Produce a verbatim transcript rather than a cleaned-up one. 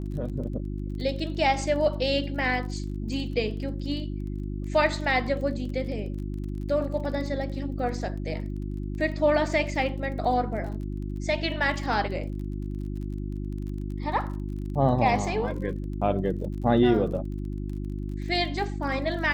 लेकिन कैसे वो एक मैच जीते, क्योंकि फर्स्ट मैच जब वो जीते थे तो उनको पता चला कि हम कर सकते हैं, फिर थोड़ा सा एक्साइटमेंट और बढ़ा, सेकंड मैच हार गए, है ना? हाँ, कैसे ही हुआ, हार गए थे, हाँ यही हुआ था। फिर जब फाइनल मैच